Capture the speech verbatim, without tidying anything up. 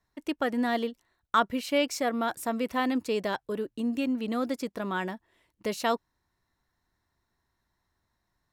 രണ്ടായിരത്തിപതിനാലിൽ അഭിഷേക് ശർമ സംവിധാനം ചെയ്ത ഒരു ഇന്ത്യൻ വിനോദചിത്രമാണ് ദ ഷൗക്കത്ത്.